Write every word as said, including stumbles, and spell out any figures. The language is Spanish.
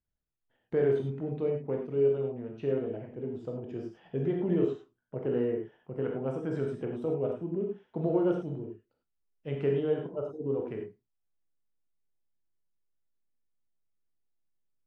pero es un punto de encuentro y de reunión chévere, a la gente le gusta mucho, es, es bien curioso, para que le, para que le pongas atención, si te gusta jugar fútbol, ¿cómo juegas fútbol? ¿En qué nivel juegas fútbol o qué?